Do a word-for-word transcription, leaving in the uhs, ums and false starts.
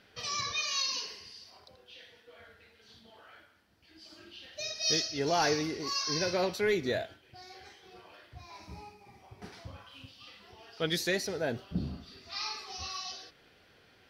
You're live? You've not got on to read yet? Go on, just say something then.